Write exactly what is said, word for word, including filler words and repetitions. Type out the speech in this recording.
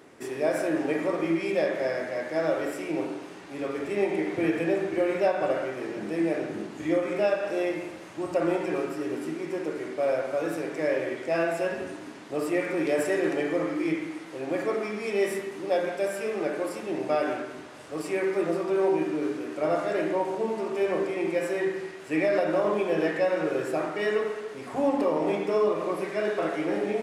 Se le hace un mejor vivir a cada, a cada vecino y lo que tienen que tener prioridad para que tengan prioridad es justamente los, los chiquititos que padecen el cáncer, ¿no es cierto? Y hacer el mejor vivir. El mejor vivir es una habitación, una cocina y un baño, ¿no es cierto? Y nosotros tenemos que trabajar en conjunto, ustedes nos tienen que hacer llegar la nómina de acá de San Pedro y juntos unir todos los concejales para que no hay